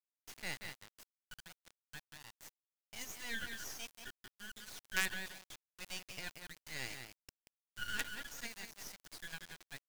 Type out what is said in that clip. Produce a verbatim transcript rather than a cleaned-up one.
Is there a secret strategy to winning every day? I would say that the secrets are not going to